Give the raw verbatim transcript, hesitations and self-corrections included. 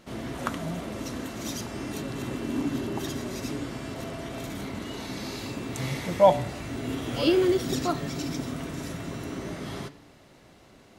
Gebrochen. Nee, noch nicht gebrochen.